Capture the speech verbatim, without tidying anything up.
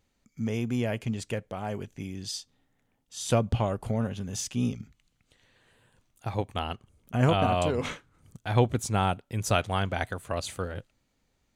maybe I can just get by with these subpar corners in this scheme. I hope not. I hope uh, not too. I hope it's not inside linebacker for us for